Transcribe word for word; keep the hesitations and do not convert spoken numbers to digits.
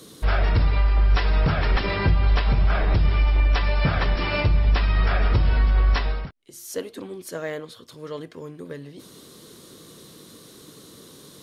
Et salut tout le monde, c'est Ryan, on se retrouve aujourd'hui pour une nouvelle vie.